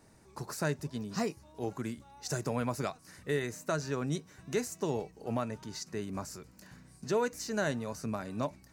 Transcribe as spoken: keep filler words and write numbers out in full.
国際的にお送りしたいと思いますが、はいえー、スタジオにゲストをお招きしています。上越市内にお住まいの